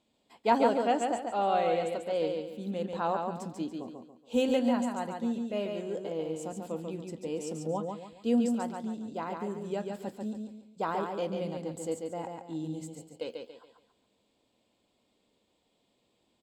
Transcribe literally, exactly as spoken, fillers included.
Jeg hedder Christa, og jeg står bag female power punktum d k. Hele den her strategi bagved af sådan får livet tilbage som mor, det er jo en strategi, jeg ved virker, fordi jeg anvender den selv hver eneste dag.